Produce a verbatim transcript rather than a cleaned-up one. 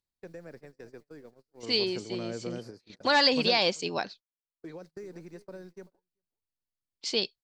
de emergencia, ¿cierto? Digamos, por, sí, por si alguna sí, vez lo sí. necesitas. Bueno, elegiría ese igual. Igual te elegirías para el tiempo. Sí.